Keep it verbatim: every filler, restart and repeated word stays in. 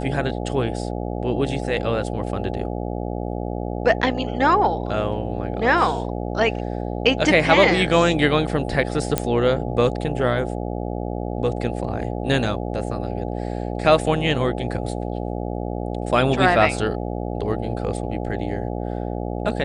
If you had a choice, what would you say? Oh, that's more fun to do. But I mean, no. Oh my gosh. No, like it okay, depends. Okay, how about you going? You're going from Texas to Florida. Both can drive. Both can fly. No, no, that's not that good. California and Oregon coast. Flying will Driving. be faster. The Oregon coast will be prettier.